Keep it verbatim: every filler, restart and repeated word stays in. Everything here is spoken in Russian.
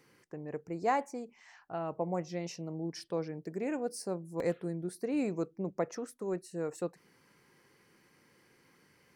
мероприятий, помочь женщинам лучше тоже интегрироваться в эту индустрию и вот, ну, почувствовать все-таки